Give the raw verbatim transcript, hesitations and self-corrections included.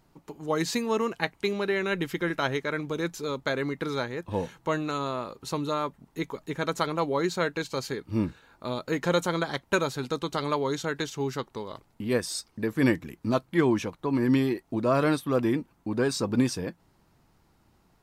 Voicing वरून acting मध्ये येणं डिफिकल्ट आहे, कारण बरेच पॅरामीटर्स आहेत. पण समजा एक एखादा चांगला व्हॉइस आर्टिस्ट असेल, एखादा चांगला ऍक्टर असेल, तर तो चांगला व्हॉइस आर्टिस्ट होऊ शकतो का? येस, डेफिनेटली, नक्की होऊ शकतो. म्हणजे मी उदाहरण तुला देईन. उदय सबनीस आहे,